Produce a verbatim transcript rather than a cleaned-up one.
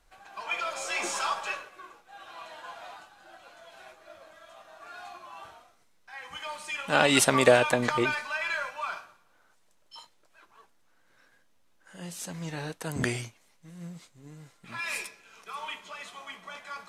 Are we gonna see something? Hey, we gonna see the Ay, esa mirada tan gay. Esa mirada tan gay. Mm-hmm. Hey, the only place where we break up